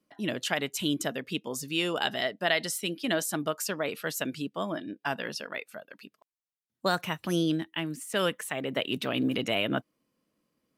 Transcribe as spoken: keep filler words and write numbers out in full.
you know, try to taint other people's view of it. But I just think, you know, some books are right for some people and others are right for other people. Well, Kathleen, I'm so excited that you joined me today. And